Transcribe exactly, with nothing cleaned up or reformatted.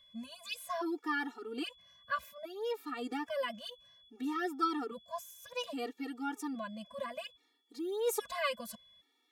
निजी साहुकारहरूले आफ्नै फाइदाका लागि ब्याज दरहरू कसरी हेरफेर गर्छन् भन्ने कुराले रिस उठाएको छ।